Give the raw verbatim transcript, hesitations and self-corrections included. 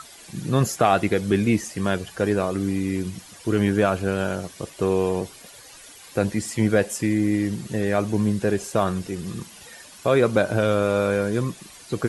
non statica, è bellissima, eh, per carità, lui pure mi piace, ha fatto tantissimi pezzi e album interessanti. Poi vabbè, eh, io so